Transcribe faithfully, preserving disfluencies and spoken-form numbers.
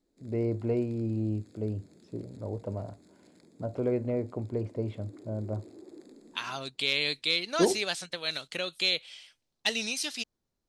de Play, Play, sí, me gusta más, más todo lo que tiene que ver con PlayStation, la verdad. Ah, ok, ok. No, ¿Tú? sí, bastante bueno. Creo que al inicio,